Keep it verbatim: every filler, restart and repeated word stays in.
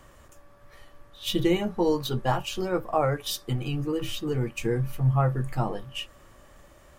Shidea holds a Bachelor of Arts in English Literature from Harvard College.